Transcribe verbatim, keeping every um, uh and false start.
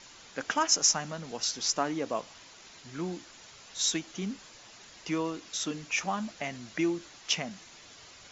The class assignment was to study about Lu Suitin, Teo Soon Chuan, and Bill Chen.